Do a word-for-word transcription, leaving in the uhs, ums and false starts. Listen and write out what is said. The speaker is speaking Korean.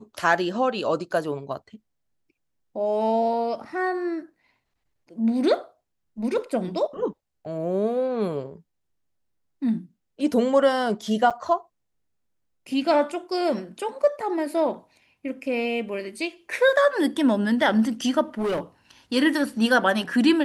다리, 허리 어디까지 오는 것 같아? 어, 한, 무릎? 무릎 정도? 무릎? 오. 응. 이 동물은 귀가 커? 귀가 조금 쫑긋하면서 이렇게 뭐라 해야 되지? 크다는 느낌 없는데 아무튼 귀가 보여. 예를 들어서 네가 만약에 그림을